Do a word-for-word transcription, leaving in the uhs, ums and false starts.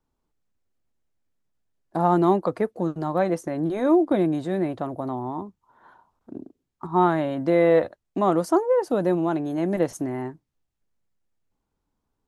ああ、なんか結構長いですね。ニューヨークににじゅうねんいたのかな。はい。で、まあ、ロサンゼルスはでもまだにねんめですね。